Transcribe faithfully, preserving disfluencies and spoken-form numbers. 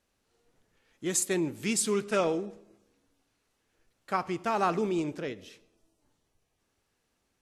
este în visul tău capitala lumii întregi.